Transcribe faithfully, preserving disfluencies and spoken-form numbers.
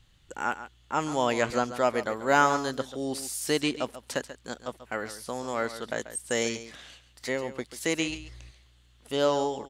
I, I don't know, I guess I'm driving around in the whole city of te of Arizona, or should I say Jailbreak City, Ville,